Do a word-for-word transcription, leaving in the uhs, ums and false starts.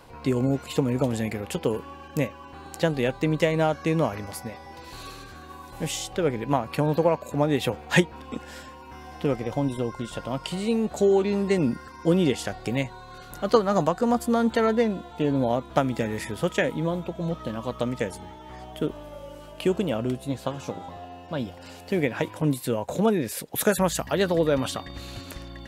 って思う人もいるかもしれないけど、ちょっとね、ちゃんとやってみたいなっていうのはありますね。よし。というわけで、まあ、今日のところはここまででしょう。はい。というわけで、本日お送りしたのは、鬼人降臨伝鬼でしたっけね。あと、なんか、幕末なんちゃら伝っていうのもあったみたいですけど、そっちは今んとこ持ってなかったみたいですね。ちょっと、記憶にあるうちに探しておこうかな。まあいいや。というわけで、はい。本日はここまでです。お疲れ様でした。ありがとうございました。